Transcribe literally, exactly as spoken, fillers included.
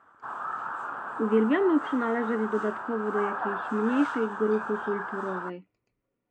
Uwielbiamy przynależeć dodatkowo do jakiejś mniejszej grupy kulturowej.